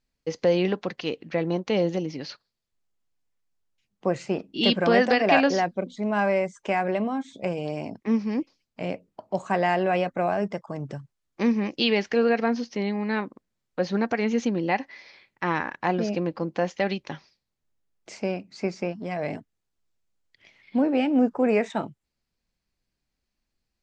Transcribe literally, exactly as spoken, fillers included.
es pedirlo porque realmente es delicioso. Pues sí, te Y puedes prometo ver que que la, los... la próxima vez que hablemos, eh, Ujú, eh, ojalá lo haya probado y te cuento. ujú, y ves que los garbanzos tienen una, pues una apariencia similar a, a los que Sí, me contaste ahorita. sí, sí, sí, ya veo. Muy bien, muy curioso.